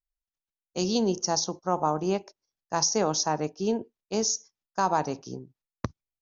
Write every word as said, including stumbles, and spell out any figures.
Egin itzazu proba horiek gaseosarekin, ez cavarekin.